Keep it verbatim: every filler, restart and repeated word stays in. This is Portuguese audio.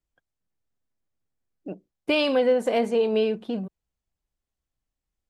Tem, mas é, é assim, meio que